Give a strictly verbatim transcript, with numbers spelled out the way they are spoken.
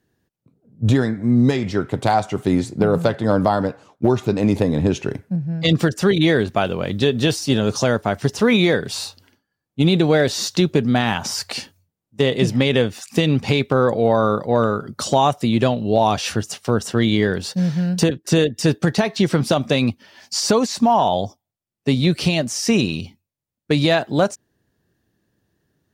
during major catastrophes that are affecting our environment worse than anything in history. Mm-hmm. And for three years, by the way, j- just, you know, to clarify, for three years, you need to wear a stupid mask that is made of thin paper or or cloth that you don't wash for th- for three years mm-hmm. to to to protect you from something so small that you can't see. But yet, let's